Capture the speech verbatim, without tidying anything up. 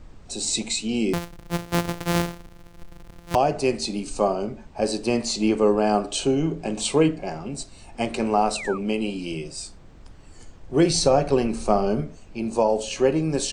to six years. High density foam has a density of around two and three pounds and can last for many years. Recycling foam involves shredding the